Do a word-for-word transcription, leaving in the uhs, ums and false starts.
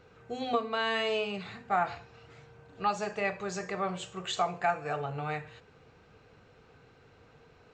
Uma mãe, pá, nós até depois acabamos por gostar um bocado dela, não é?